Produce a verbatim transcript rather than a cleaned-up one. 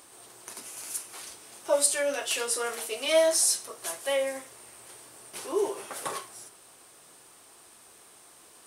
poster that shows what everything is. Put that there. Ooh.